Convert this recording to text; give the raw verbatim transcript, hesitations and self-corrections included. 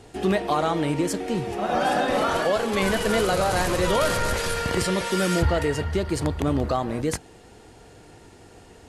तुम्हें आराम नहीं दे सकती और मेहनत में लगा रहा है मेरे दोस्त। किस्मत तुम्हें मौका दे सकती है, किस्मत तुम्हें मुकाम नहीं दे सकती।